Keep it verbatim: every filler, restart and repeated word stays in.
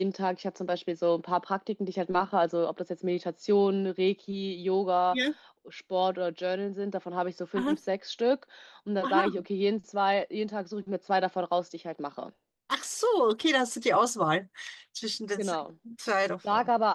jeden Tag, ich habe zum Beispiel so ein paar Praktiken, die ich halt mache, also ob das jetzt Meditation, Reiki, Yoga, Ja. Sport oder Journal sind, davon habe ich so fünf, Aha. sechs Stück. Und dann sage ich, Aha. okay, jeden, zwei, jeden Tag suche ich mir zwei davon raus, die ich halt mache. Ach so, okay, da hast du die Auswahl zwischen den Genau. zwei davon. Sage aber